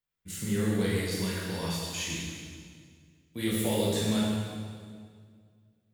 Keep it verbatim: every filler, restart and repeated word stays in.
from your ways like lost sheep. We have followed too much